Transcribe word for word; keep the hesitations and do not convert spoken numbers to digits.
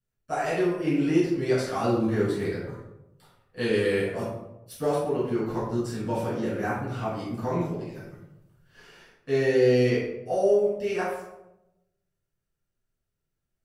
der er det jo en lidt mere skræddet udgave af Skatterne. Øh, og spørgsmålet bliver jo kogt ned til, hvorfor i alverden har vi ikke en kongekrone i Danmark? Øh, og det er